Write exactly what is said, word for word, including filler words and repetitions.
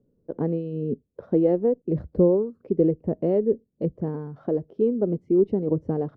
אני חייבת לכתוב כדי לתעד את החלקים במציאות שאני רוצה להכניס.